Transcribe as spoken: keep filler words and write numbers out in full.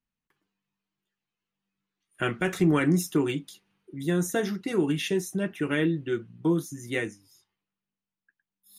Un patrimoine historique vient s'ajouter aux richesses naturelles de Bozyazi.